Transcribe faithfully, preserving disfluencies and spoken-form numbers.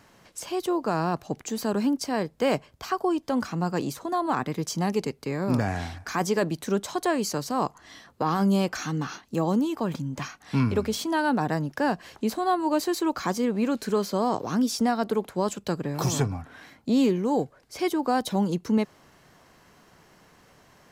세조가 법주사로 행차할 때 타고 있던 가마가 이 소나무 아래를 지나게 됐대요. 네. 가지가 밑으로 쳐져 있어서 왕의 가마, 연이 걸린다. 음. 이렇게 신하가 말하니까 이 소나무가 스스로 가지를 위로 들어서 왕이 지나가도록 도와줬다 그래요. 글쎄 말. 이 일로 세조가 정이품에